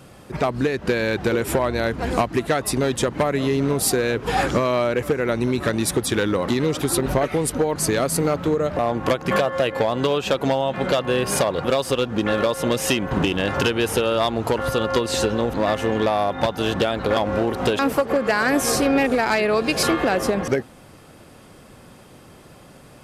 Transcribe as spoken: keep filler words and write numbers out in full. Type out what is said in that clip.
Tablete, telefoane, aplicații noi ce apar, ei nu se uh, referă la nimic în discuțiile lor. Ei nu știu să facă un sport, să iasă în natură. Am practicat taekwondo și acum am apucat de sală. Vreau să arăt bine, vreau să mă simt bine. Trebuie să am un corp sănătos și să nu ajung la patruzeci de ani că am burtă. Am făcut dans și merg la aerobic și îmi place. De